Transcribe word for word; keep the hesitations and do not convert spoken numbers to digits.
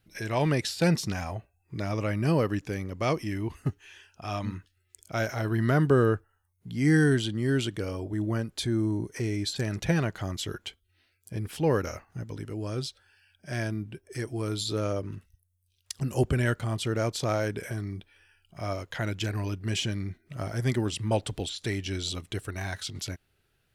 it all makes sense now, now that I know everything about you. um, I, I remember years and years ago, we went to a Santana concert in Florida, I believe it was. And it was um, an open air concert outside and uh, kind of general admission. Uh, I think it was multiple stages of different acts and